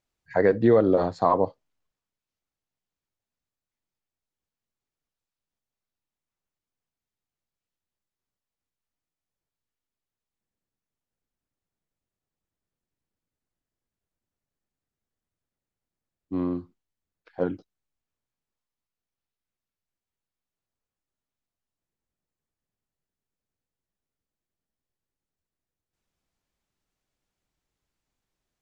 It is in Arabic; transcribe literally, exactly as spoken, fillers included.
الحاجات دي ولا صعبة؟ امم. حلو.